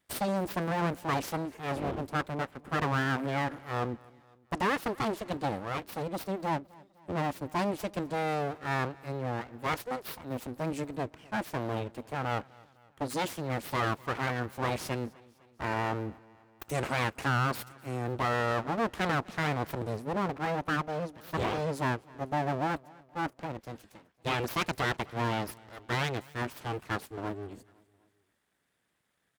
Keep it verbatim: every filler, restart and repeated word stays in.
seeing some real inflation, as we've been talking about for quite a while here. Um, but there are some things you can do, right? So you just need to, you know, some things you can do um, in your investments, and there's some things you can do personally to kind of position yourself for higher inflation um, and higher cost. And uh, we're going to kind of opine on some of these. We don't agree with all these, but some yeah. of these are really worth, worth paying attention to. Yeah, and the second topic was uh, buying a first-time customer mortgage.